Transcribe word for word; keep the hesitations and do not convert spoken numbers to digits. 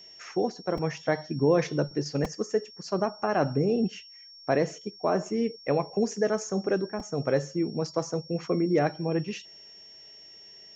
esforço para mostrar que gosta da pessoa, né? Se você, tipo, só dá parabéns, parece que quase é uma consideração por educação, parece uma situação com um familiar que mora distante.